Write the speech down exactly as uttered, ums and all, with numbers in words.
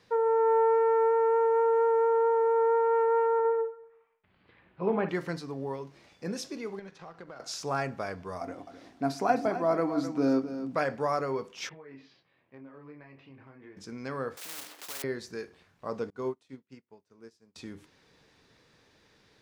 Hello, my dear friends of the world. In this video, we're going to talk about slide vibrato. Now, slide vibrato was the vibrato of choice in the early nineteen hundreds, and there were players that are the go-to people to listen to.